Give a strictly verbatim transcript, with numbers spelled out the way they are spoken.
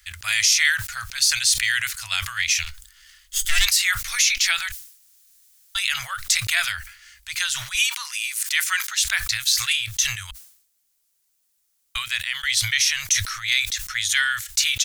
by a shared purpose and a spirit of collaboration. Students here push each other and work together because we believe different perspectives lead to new. Know that Emory's mission to create, preserve, teach,